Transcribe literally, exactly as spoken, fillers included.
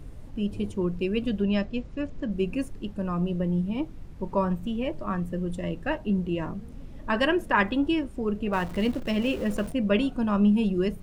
पीछे छोड़ते हुए जो दुनिया की फिफ्थ बिगेस्ट इकोनॉमी बनी है वो कौन सी है? तो आंसर हो जाएगा इंडिया। अगर हम स्टार्टिंग के फोर की बात करें तो पहले सबसे बड़ी इकोनॉमी है यूएस